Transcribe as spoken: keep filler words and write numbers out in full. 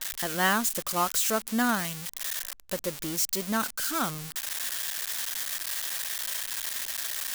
At last the clock struck nine, but the beast did not come.